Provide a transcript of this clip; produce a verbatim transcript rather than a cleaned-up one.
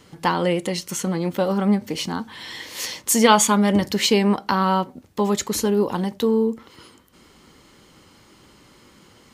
Itálii, takže to jsem na ní úplně ohromně pyšná. Co dělá Sámer, netuším a po vočku sleduju Anetu.